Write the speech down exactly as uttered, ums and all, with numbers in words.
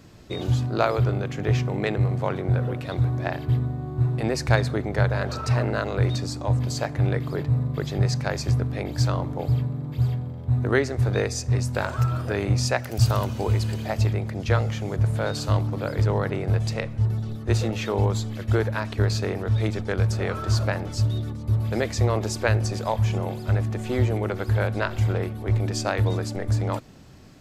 Lower than the traditional minimum volume that we can prepare. In this case, we can go down to ten nanolitres of the second liquid, which in this case is the pink sample. The reason for this is that the second sample is pipetted in conjunction with the first sample that is already in the tip. This ensures a good accuracy and repeatability of dispense. The mixing on dispense is optional, and if diffusion would have occurred naturally, we can disable this mixing option.